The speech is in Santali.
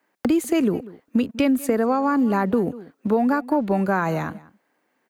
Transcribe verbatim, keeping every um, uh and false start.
ᱟᱹᱨᱤᱥᱮᱞᱩ ᱢᱤᱫᱴᱮᱱ ᱥᱮᱨᱣᱟᱣᱟᱱ ᱞᱟᱹᱰᱩ ᱵᱚᱸᱜᱟ ᱠᱚ ᱵᱚᱸᱜᱟ ᱟᱭᱟ ᱾